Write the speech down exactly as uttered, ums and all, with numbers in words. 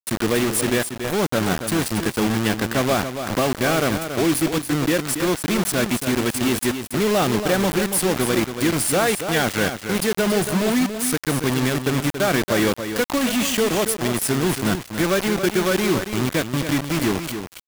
Говорил себе: вот она, тетенька-то у меня какова, к болгарам в пользу Баденбергского принца агитировать ездит. Милану прямо в лицо говорит: дерзай, княже, иди домов мой, с аккомпанементом гитары поет. Какой еще родственнице нужно? Говорил да говорил, и никак не предвидел,